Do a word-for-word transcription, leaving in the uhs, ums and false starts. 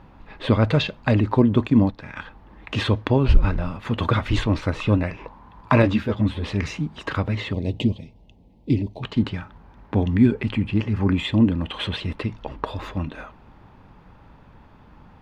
se rattache à l'école documentaire, qui s'oppose à la photographie sensationnelle. À la différence de celle-ci, il travaille sur la durée et le quotidien pour mieux étudier l'évolution de notre société en profondeur.